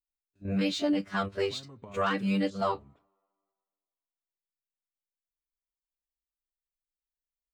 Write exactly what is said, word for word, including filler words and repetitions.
Mission accomplished. Drive unit locked.